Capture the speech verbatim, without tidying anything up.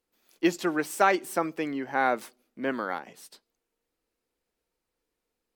is to recite something you have memorized.